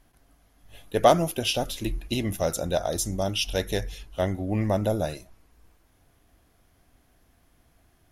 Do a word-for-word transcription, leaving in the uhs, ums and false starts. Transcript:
Der Bahnhof der Stadt liegt ebenfalls an der Eisenbahnstrecke Rangun–Mandalay.